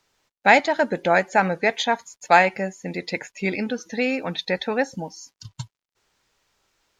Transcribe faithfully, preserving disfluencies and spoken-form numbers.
Weitere bedeutsame Wirtschaftszweige sind die Textilindustrie und der Tourismus.